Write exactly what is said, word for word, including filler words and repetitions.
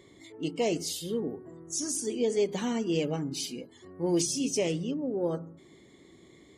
一概吃物，只是约在他夜望去，无喜在有我